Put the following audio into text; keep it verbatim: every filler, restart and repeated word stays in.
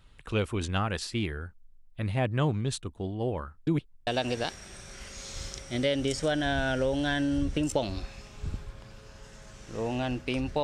Cliff was not a seer and had no mystical lore. Jalan kita. And then this one uh, Longan Pimpong. Longan Pimpong.